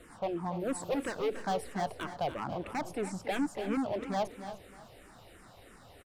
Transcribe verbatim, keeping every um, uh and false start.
von Hormuz und der Ölkreis fährt Achterbahn. Und trotz dieses ganzen Hin und Hers